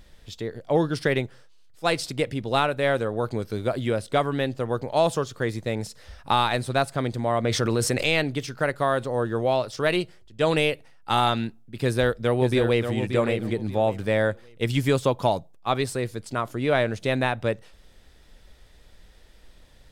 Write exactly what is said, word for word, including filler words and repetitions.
just orchestrating flights to get people out of there. They're working with the U S government. They're working all sorts of crazy things. Uh, and so that's coming tomorrow. Make sure to listen and get your credit cards or your wallets ready to donate um, because there there will be there, a way for you to donate and get involved there if you feel so called. Obviously, if it's not for you, I understand that, but